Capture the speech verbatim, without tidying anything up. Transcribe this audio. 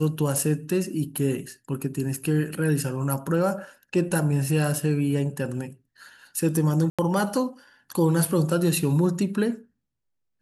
tú aceptes y quedes, porque tienes que realizar una prueba que también se hace vía internet. Se te manda un formato con unas preguntas de opción múltiple